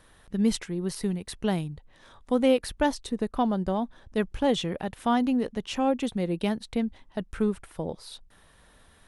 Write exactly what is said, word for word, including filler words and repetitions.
The mystery was soon explained, for they expressed to the commandant their pleasure at finding that the charges made against him had proved false.